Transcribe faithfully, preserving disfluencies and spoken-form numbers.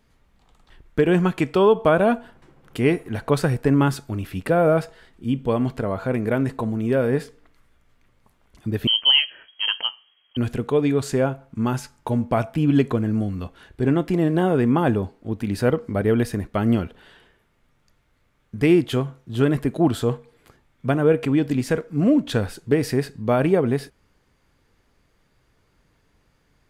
Pero es más que todo para que las cosas estén más unificadas y podamos trabajar en grandes comunidades. En definitiva, nuestro código sea más compatible con el mundo. Pero no tiene nada de malo utilizar variables en español. De hecho, yo en este curso van a ver que voy a utilizar muchas veces variables